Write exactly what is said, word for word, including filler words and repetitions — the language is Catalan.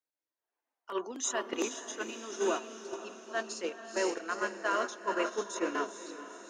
Alguns sàtries són inusuals i poden ser o bé ornamentals o bé funcionals.